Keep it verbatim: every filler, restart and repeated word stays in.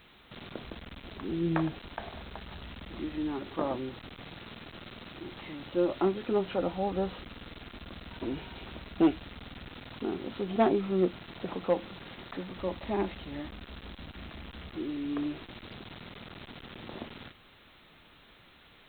Mm, usually not a problem. Okay, so I'm just going to try to hold this. Hmm. No, this is not usually a difficult, difficult task here. Hmm.